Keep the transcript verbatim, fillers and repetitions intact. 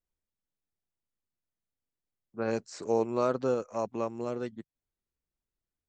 Evet, onlar da ablamlar da